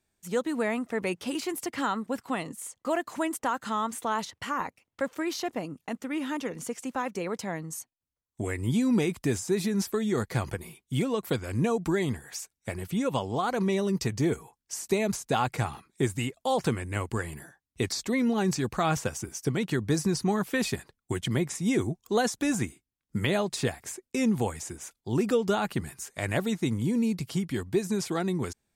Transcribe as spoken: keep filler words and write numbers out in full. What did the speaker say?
you'll be wearing for vacations to come with Quince. Go to quince.com slash pack for free shipping and three sixty-five day returns. When you make decisions for your company, you look for the no-brainers. And if you have a lot of mailing to do, Stamps dot com is the ultimate no-brainer. It streamlines your processes to make your business more efficient, which makes you less busy. Mail checks, invoices, legal documents, and everything you need to keep your business running with